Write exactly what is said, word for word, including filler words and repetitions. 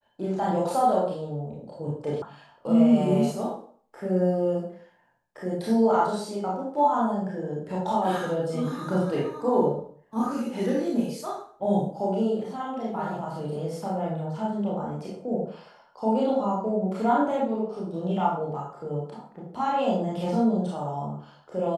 일단 역사적인 곳들이 음 뭐 왜 있어? 그 그 두 아저씨가 뽀뽀하는 그 벽화가 그려진 그것도 있고 아 그게 베를린에 있어? 어 거기 사람들이 많이 와. 가서 이제 인스타그램용 사진도 많이 찍고 거기도 가고 뭐 브란델부르크 문이라고 막 그 파 뭐 파리에 있는 개선문처럼 그런